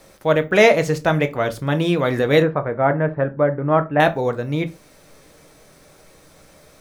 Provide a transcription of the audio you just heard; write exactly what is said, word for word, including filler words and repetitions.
For a play, a system requires money, while the wages of a gardener's helper do not lap over the need